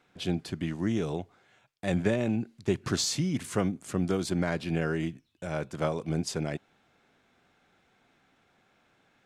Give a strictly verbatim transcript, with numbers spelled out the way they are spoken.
to be real, and then they proceed from, from those imaginary uh, developments and I